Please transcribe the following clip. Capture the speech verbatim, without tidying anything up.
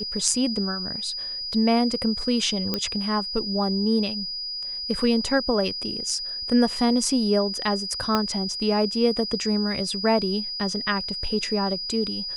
precede the murmurs, demand a completion which can have but one meaning. If we interpolate these, then the fantasy yields as its content the idea that the dreamer is ready, as an act of patriotic duty,